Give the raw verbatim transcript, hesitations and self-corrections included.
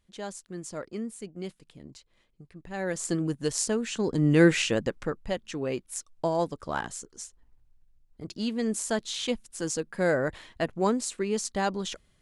adjustments are insignificant in comparison with the social inertia that perpetuates all the classes. And even such shifts as occur at once reestablish